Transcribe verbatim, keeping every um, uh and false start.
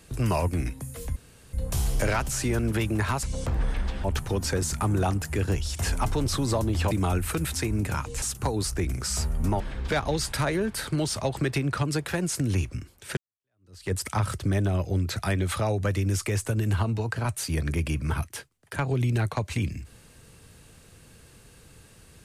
Guten Morgen. Razzien wegen Hass. Mordprozess am Landgericht. Ab und zu sonnig, mal fünfzehn Grad. Postings. Wer austeilt, muss auch mit den Konsequenzen leben. Das jetzt acht Männer und eine Frau, bei denen es gestern in Hamburg Razzien gegeben hat. Carolina Koplin.